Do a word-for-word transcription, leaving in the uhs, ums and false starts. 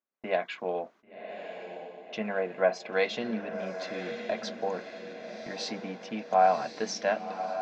the actual generated restoration, you would need to export your C D T file at this step.